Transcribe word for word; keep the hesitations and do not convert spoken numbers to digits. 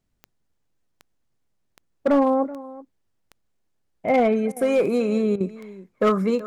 Pronto. É isso. E, e- e eu vi